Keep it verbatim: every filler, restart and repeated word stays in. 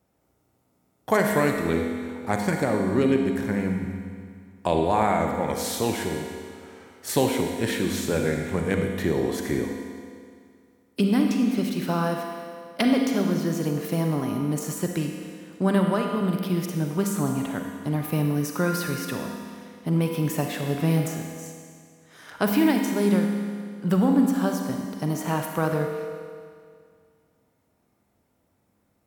Quite frankly, I think I really became alive on a social, social issue setting when Emmett Till was killed. In nineteen fifty-five, Emmett Till was visiting family in Mississippi when a white woman accused him of whistling at her in her family's grocery store and making sexual advances. A few nights later, the woman's husband and his half-brother